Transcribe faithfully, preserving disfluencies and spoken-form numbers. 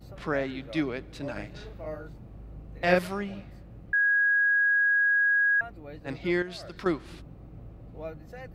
pray you do it tonight. Every and here's the proof.